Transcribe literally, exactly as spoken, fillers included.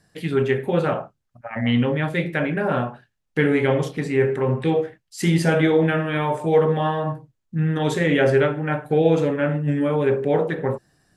X o Y cosa, a mí no me afecta ni nada, pero digamos que si de pronto sí salió una nueva forma, no sé, de hacer alguna cosa, una- un nuevo deporte, cualquier